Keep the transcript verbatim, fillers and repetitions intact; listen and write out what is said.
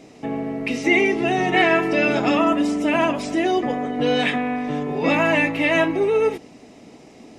Cause even after all this time I still wonder why I can't move.